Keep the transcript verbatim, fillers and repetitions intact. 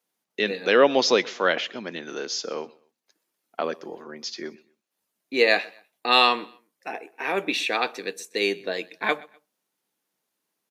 And yeah. they're almost like fresh coming into this, so I like the Wolverines too. Yeah. Um, I, I would be shocked if it stayed like I